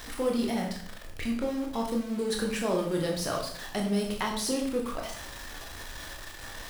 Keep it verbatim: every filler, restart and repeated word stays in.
For the end, people often lose control over themselves and make absurd requests.